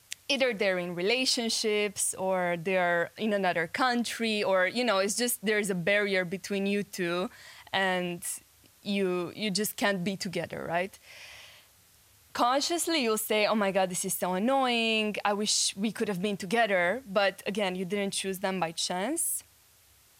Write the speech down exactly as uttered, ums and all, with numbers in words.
either they're in relationships or they're in another country, or, you know, it's just there's a barrier between you two and you you just can't be together, right? Consciously, you'll say, oh my God, this is so annoying. I wish we could have been together. But again, you didn't choose them by chance.